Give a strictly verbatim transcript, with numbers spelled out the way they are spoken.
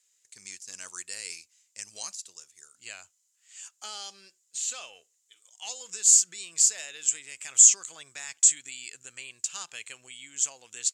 commutes in every day and wants to live here. Yeah. Um, so, all of this being said, as we kind of circling back to the, the main topic, and we use all of this